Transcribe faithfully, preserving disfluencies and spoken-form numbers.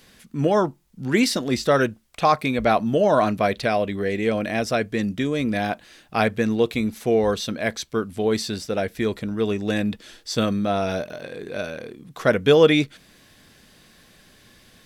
more recently started talking about more on Vitality Radio, and as I've been doing that, I've been looking for some expert voices that I feel can really lend some uh, uh, credibility.